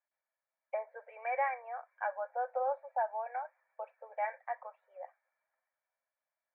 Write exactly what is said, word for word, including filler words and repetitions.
En su primer año agotó todos sus abonos por su gran acogida.